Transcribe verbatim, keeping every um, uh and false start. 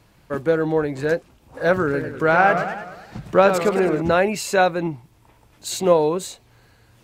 our better mornings ever. And Brad, Brad's coming in with ninety-seven snows.